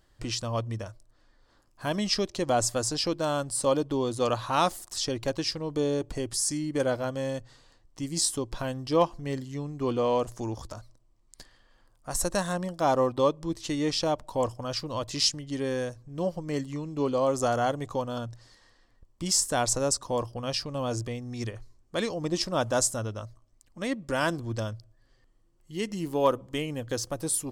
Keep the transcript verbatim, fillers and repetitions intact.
پیشنهاد میدن. همین شد که وسوسه شدن سال دو هزار و هفت شرکتشون رو به پپسی به رقم دویست و پنجاه میلیون دلار فروختن. وسط همین قرارداد بود که یه شب کارخونهشون آتیش میگیره، نه میلیون دلار ضرر میکنن، بیست درصد از کارخونهشون هم از بین میره، ولی امیدشون رو از دست ندادن. اونا یه برند بودن، یه دیوار بین قسمت سوخت